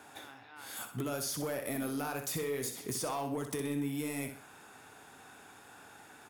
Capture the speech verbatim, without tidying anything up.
Blood, sweat, and a lot of tears. It's all worth it in the end.